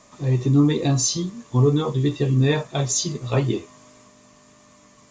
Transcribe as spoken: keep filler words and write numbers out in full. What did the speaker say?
a été nommé ainsi en l'honneur du vétérinaire Alcide Raillet.